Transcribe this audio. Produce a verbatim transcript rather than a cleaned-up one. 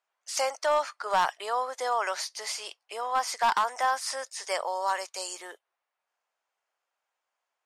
戦闘服は両腕を露出し、両足がアンダースーツで覆われている。